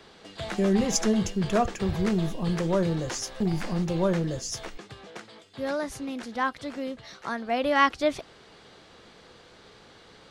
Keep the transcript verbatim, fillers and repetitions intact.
You're listening to Doctor Groove on the wireless. Groove on the wireless. You're listening to Doctor Groove on Radioactive